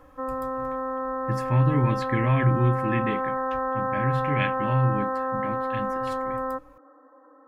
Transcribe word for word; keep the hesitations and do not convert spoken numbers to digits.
His father was Gerard Wolff Lydekker, a barrister at law with Dutch ancestry.